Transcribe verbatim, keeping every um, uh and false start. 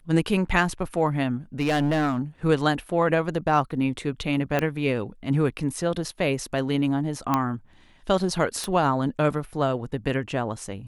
When the king passed before him, the unknown, who had leant forward over the balcony to obtain a better view, and who had concealed his face by leaning on his arm, felt his heart swell and overflow with a bitter jealousy.